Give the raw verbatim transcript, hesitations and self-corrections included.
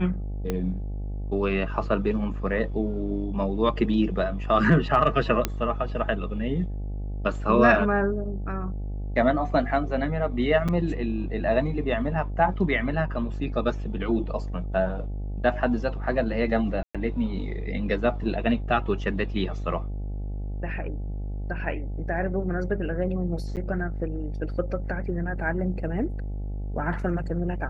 إمم. وحصل بينهم فراق وموضوع كبير بقى مش ه مش هاعرف أشر الصراحة أشرح الأغنية، بس لأ هو ما ال آه. كمان أصلًا حمزة نمرة بيعمل ال الأغاني اللي بيعملها بتاعته بيعملها كموسيقى بس بالعود أصلًا، فده في حد ذاته حاجة اللي هي جامدة، خلّتني انجذبت للأغاني بتاعته واتشدّيت ليها الصراحة. ده حقيقي، ده حقيقي. أنت عارف بمناسبة الأغاني والموسيقى أنا في ال في الخطة بتاعتي إن أنا أتعلّم كمان، وعارفة المكان اللي هاتع